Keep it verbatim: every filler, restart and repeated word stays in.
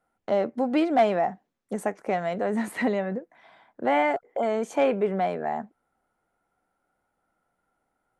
Eee, bu bir meyve. Yasaklı kelimeydi, o yüzden söyleyemedim ve, eee, şey bir meyve